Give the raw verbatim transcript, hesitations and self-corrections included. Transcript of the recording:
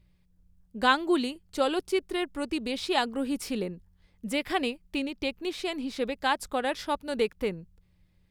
গাঙ্গুলি চলচ্চিত্রের প্রতি বেশি আগ্রহী ছিলেন, যেখানে তিনি টেকনিশিয়ান হিসেবে কাজ করার স্বপ্ন দেখতেন।